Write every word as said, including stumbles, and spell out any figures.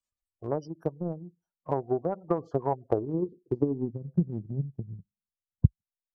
Lògicament, el govern del segon país és evidentment infinit.